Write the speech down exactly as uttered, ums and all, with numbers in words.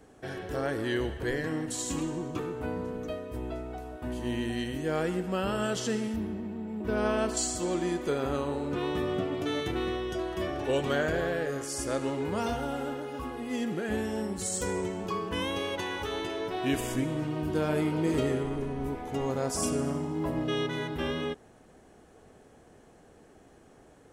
Eu penso que a imagem da solidão começa no mar imenso e finda em meu coração.